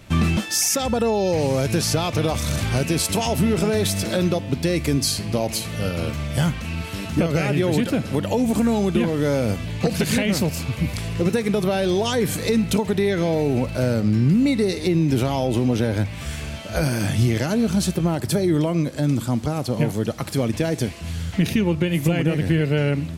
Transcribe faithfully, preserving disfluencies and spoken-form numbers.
Sabado, het is zaterdag, het is twaalf uur geweest en dat betekent dat uh, ja, de radio wordt, wordt overgenomen door ja, uh, op de gegijzeld. Dat betekent dat wij live in Trocadero, uh, midden in de zaal, zullen we maar zeggen, uh, hier radio gaan zitten maken, twee uur lang en gaan praten ja. over de actualiteiten. Michiel, wat ben ik blij dat ik weer uh,